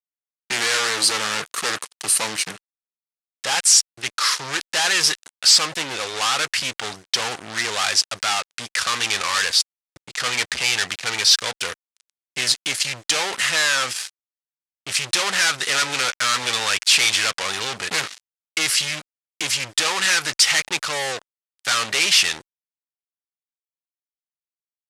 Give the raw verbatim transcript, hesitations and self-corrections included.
in areas that are critical to function. That's the cri- that is something that a lot of people don't realize about becoming an artist, becoming a painter, becoming a sculptor, is if you don't have, if you don't have, the, and I'm gonna, I'm gonna like change it up on you a little bit. Yeah. If you, if you don't have the technical foundation,